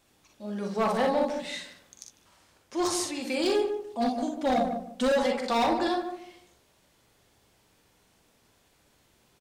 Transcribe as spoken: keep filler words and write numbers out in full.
On ne le voit vraiment plus. Poursuivez en coupant deux rectangles